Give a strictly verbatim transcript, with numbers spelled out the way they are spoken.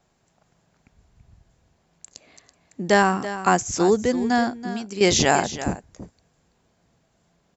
Да, особенно медвежат.